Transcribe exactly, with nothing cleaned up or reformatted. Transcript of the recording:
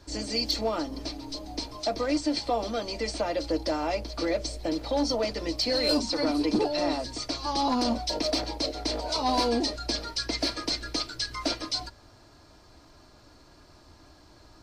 is each one. Abrasive foam on either side of the die grips and pulls away the material surrounding the pads. Oh. Oh.